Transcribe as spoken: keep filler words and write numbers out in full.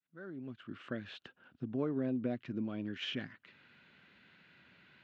Very much refreshed, the boy ran back to the miner's shack.